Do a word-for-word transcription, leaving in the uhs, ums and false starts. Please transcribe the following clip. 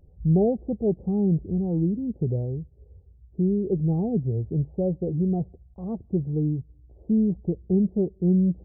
Multiple times in our reading today, he acknowledges and says that he must actively choose to enter into